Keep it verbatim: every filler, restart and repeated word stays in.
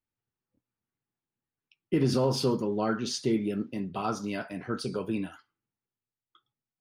It is also the largest stadium in Bosnia and Herzegovina.